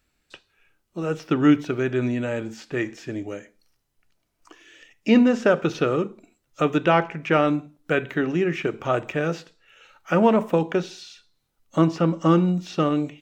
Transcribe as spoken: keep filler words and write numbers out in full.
Well, that's the roots of it in the United States anyway. In this episode of the Doctor John Bedker Leadership Podcast, I want to focus on some unsung